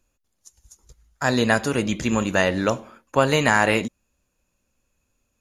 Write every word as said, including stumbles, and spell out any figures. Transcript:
Allenatore di primo livello, può allenare